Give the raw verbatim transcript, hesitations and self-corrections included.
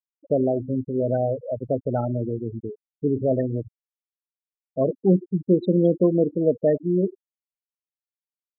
का लाइसेंस वगैरह आपका चलान हो जाएगा पुलिस वाले में। और उस सिचुएशन में तो मेरे को लगता है कि